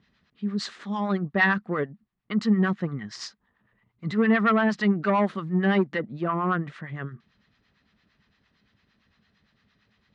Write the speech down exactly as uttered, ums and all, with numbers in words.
He was falling backward into nothingness, into an everlasting gulf of night that yawned for him.